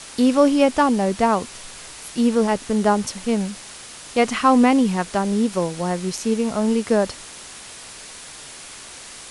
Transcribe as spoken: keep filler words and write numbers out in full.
Evil he had done, no doubt. Evil had been done to him. Yet how many have done evil while receiving only good?